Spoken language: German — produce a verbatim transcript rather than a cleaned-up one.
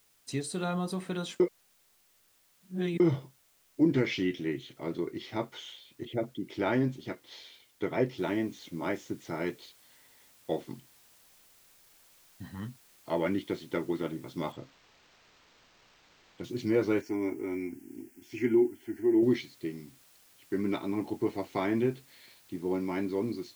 Ziehst du da immer so für das Spiel? Äh, Unterschiedlich. Also ich habe ich hab die Clients, ich habe drei Clients meiste Zeit offen. Mhm. Aber nicht, dass ich da großartig was mache. Das ist mehr so jetzt so ein psycholo psychologisches Ding. Ich bin mit einer anderen Gruppe verfeindet, die wollen mein Sonnensystem